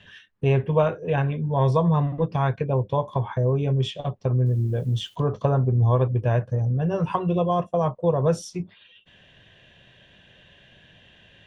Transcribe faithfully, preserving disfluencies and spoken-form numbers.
هي بتبقى يعني معظمها متعة كده وطاقة وحيوية، مش أكتر من ال... مش كرة قدم بالمهارات بتاعتها يعني. مع إن أنا الحمد لله بعرف ألعب كورة، بس